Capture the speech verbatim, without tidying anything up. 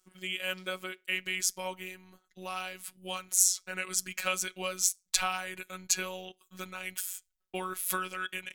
the end of a, a baseball game live once, and it was because it was tied until the ninth or further inning.